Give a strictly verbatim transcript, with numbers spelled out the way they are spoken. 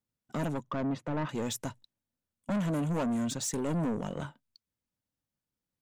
arvokkaimmista lahjoista, on hänen huomionsa silloin muualla.